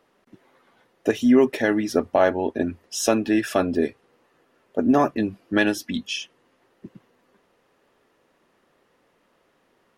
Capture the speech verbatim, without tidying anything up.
The hero carries a Bible in "Sunday Funday", but not in "Menace Beach".